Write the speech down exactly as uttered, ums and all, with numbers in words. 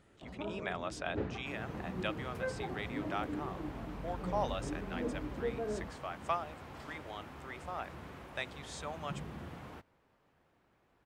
You can email us at g m at w m s c radio dot com or call us at nine seven three, six five five, three one three five. Thank you so much.